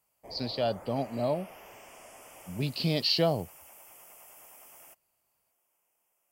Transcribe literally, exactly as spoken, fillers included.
since y'all don't know, we can't show.